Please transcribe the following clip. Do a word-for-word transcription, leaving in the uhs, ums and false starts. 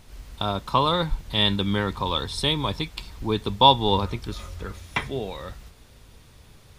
uh, color and the mirror color. Same, I think, with the bubble. I think there's there are four.